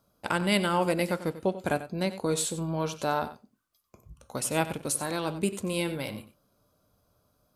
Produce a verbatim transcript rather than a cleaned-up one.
a ne na ove nekakve popratne koje su možda, koje sam ja pretpostavljala, bitnije meni.